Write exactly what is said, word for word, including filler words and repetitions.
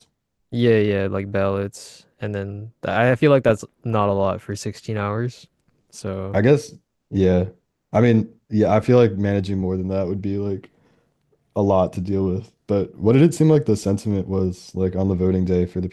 Yeah, yeah, like ballots. And then th- I feel like that's not a lot for sixteen hours. So, I guess, yeah. I mean, yeah, I feel like managing more than that would be like a lot to deal with. But what did it seem like the sentiment was like on the voting day for the